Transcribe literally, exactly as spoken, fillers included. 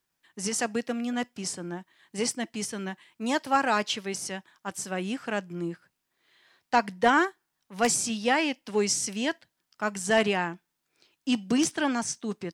Здесь об этом не написано. Здесь написано: не отворачивайся от своих родных. Тогда воссияет твой свет, как заря, и быстро наступит